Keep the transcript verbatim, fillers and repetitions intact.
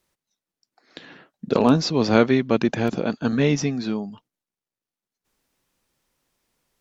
The lens was heavy but it had an amazing zoom.